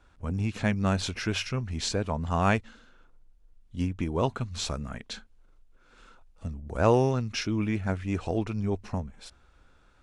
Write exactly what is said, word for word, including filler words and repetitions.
When he came nigh Sir Tristram, he said on high, Ye be welcome, Sir Knight, and well and truly have ye holden your promise.